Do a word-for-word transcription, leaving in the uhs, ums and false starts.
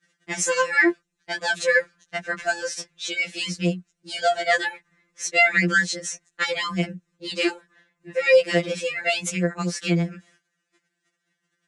I saw her, and loved her, and proposed. She refused me. You love another? Spare my blushes. I know him. You do? Very good. If he remains here, I'll skin him.